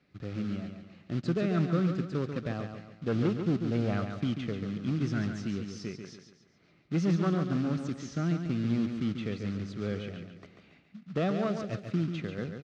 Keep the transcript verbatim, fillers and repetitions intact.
Bohemian. And today I'm going to talk about the liquid layout feature in InDesign C S six. This is one of the most exciting new features in this version. There was a feature